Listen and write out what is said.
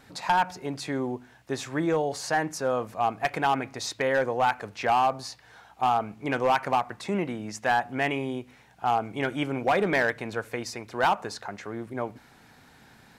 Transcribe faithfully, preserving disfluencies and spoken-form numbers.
tapped into this real sense of um, economic despair, the lack of jobs, um, you know, the lack of opportunities that many, um, you know, even white Americans are facing throughout this country. You know,